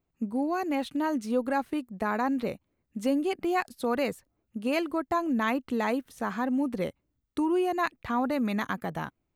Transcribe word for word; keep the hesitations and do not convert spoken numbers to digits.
Goa national Geographic ᱫᱟᱲᱟᱱ ᱨᱮ ᱡᱮᱜᱮᱫ ᱨᱮᱭᱟᱜ ᱥᱚᱨᱮᱥ ᱜᱮᱞ ᱜᱚᱴᱟᱝ ᱱᱟᱭᱤᱴ ᱞᱟᱭᱤᱯᱷ ᱥᱟᱦᱟᱨ ᱢᱩᱫᱽᱨᱮ ᱛᱩᱨᱩᱭ ᱟᱱᱟᱜ ᱴᱷᱟᱣ ᱨᱮ ᱢᱮᱱᱟᱜ ᱟᱠᱟᱫᱟ ᱾